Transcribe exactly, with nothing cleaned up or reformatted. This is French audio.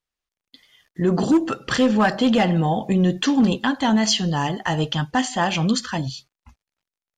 Le groupe prévoit également une tournée internationale avec un passage en Australie.